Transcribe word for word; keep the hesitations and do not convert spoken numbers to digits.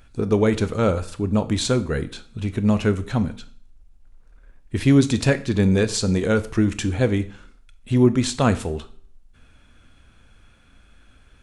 that the weight of earth would not be so great that he could not overcome it. If he was detected in this and the earth proved too heavy, he would be stifled.